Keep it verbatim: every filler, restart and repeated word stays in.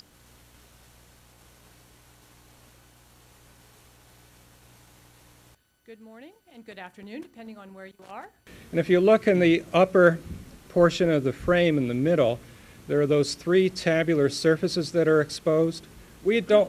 Good morning and good afternoon, depending on where you are. And if you look in the upper portion of the frame in the middle, there are those three tabular surfaces that are exposed. We don't